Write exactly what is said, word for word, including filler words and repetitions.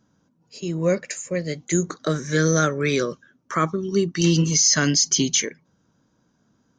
He worked for the Duke of Villarreal, probably being his son's teacher.